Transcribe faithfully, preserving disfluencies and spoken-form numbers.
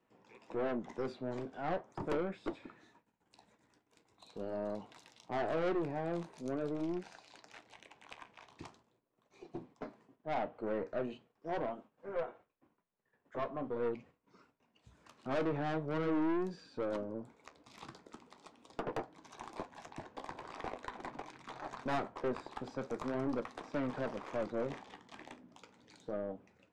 grab this one out first. So I already have one of these. Ah, great. I just, hold on. Ugh. Drop my blade. I already have one of these, so not this specific one, but the same type of puzzle. So